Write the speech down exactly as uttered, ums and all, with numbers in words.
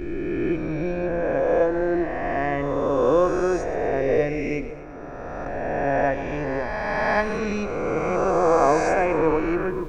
outside or able to